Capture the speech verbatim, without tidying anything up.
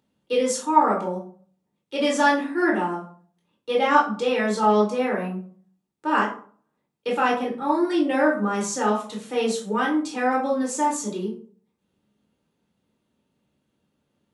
It is horrible. It is unheard of. It outdares all daring. But if I can only nerve myself to face one terrible necessity,